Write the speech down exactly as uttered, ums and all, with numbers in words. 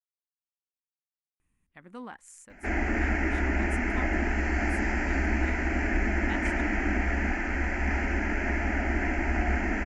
Nevertheless, said Satoshi, we shall once encounter them and see what they can do. The master